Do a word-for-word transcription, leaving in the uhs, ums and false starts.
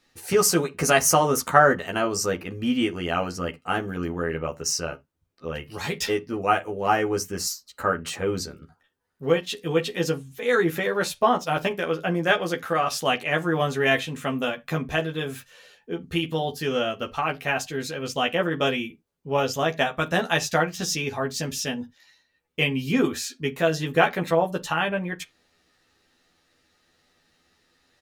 feel so because I saw this card and I was like, immediately I was like, I'm really worried about this set. Like, right? It, why? Why was this card chosen? Which, which is a very fair response. I think that was. I mean, that was across like everyone's reaction, from the competitive people to the the podcasters. It was like everybody was like that. But then I started to see Hard Simpson in use because you've got control of the tide on your.